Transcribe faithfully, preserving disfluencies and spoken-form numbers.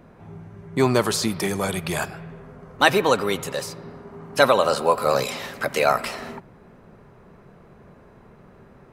You'll never see daylight again. My people agreed to this. Several of us woke early, prepped the Ark.